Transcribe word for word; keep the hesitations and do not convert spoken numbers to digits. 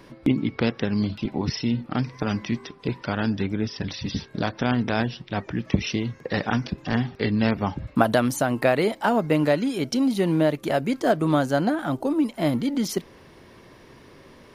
Une hyperthermie qui oscille entre trente-huit et quarante degrés Celsius. La tranche d'âge la plus touchée est entre un et neuf ans. Madame Sankare Awa Bengali est une jeune mère qui habite à Dumazana en commune un du district